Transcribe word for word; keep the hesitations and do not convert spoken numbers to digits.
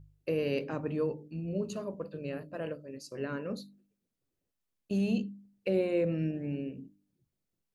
eh, abrió muchas oportunidades para los venezolanos y eh,